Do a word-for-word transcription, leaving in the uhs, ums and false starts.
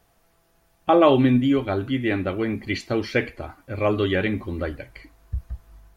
Hala omen dio Galbidean dagoen kristau sekta erraldoiaren kondairak.